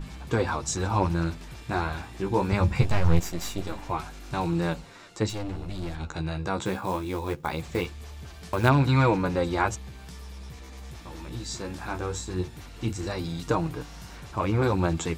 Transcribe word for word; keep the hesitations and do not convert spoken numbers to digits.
对好之后呢，那如果没有佩戴维持器的话，那我们的这些努力啊，可能到最后又会白费。哦，那因为我们的牙齿，我们一生它都是一直在移动的。哦，因为我们嘴